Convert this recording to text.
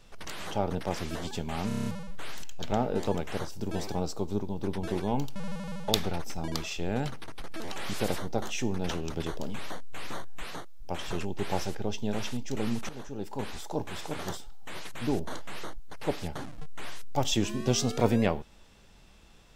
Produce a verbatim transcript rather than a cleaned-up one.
Czarny pasek, widzicie, mam. Dobra, Tomek, teraz w drugą stronę skok, w drugą, drugą, drugą. Obracamy się. I teraz mu tak ciulnę, że już będzie po nim. Patrzcie, żółty pasek rośnie, rośnie. Ciulej mu, ciulej, ciulej, w korpus, korpus, korpus. Dół. Kopniak. Patrzcie, już też nas prawie miał.